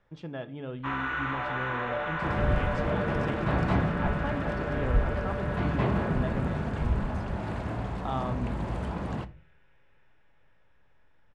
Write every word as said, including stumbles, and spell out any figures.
mentioned that, you know, you, you mentioned earlier into the games. I find that to be a common theme in Mega Man games. Um,